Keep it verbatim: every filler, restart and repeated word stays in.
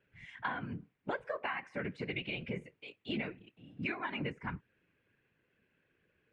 Um, let's go back sort of to the beginning, because, you know, you're running this company